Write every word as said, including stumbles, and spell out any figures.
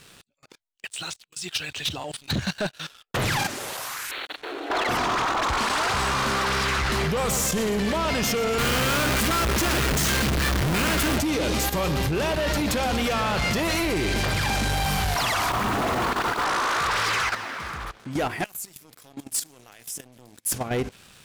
Jetzt lasst die Musik schon endlich laufen. Das semanische Quartett, präsentiert von planet eternia punkt de. Ja, herzlich willkommen zur Live-Sendung zwei